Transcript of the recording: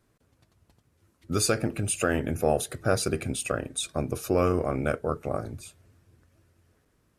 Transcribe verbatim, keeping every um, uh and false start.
The second constraint involves capacity constraints on the flow on network lines.